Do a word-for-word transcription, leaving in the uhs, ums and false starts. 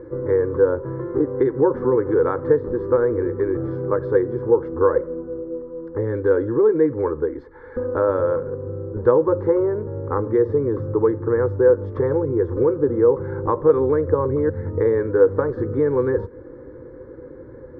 and uh, it, it works really good. I've tested this thing, and it, and it just, like I say, it just works great. And uh, you really need one of these. Uh, Dovahkiin, I'm guessing is the way you pronounce that channel. He has one video. I'll put a link on here. And uh, thanks again, Lynette.